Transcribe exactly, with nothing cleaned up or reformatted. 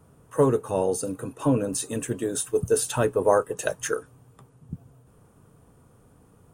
protocols and components introduced with this type of architecture.